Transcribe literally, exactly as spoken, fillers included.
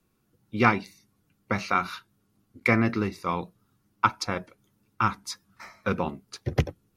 Iaith, bellach, genedlaethol, ateb at y bont.